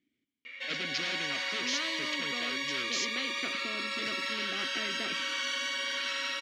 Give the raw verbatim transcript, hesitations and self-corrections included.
I've been driving a Porsche for twenty-five years. Got your makeup on, you're not coming back. Oh, that's...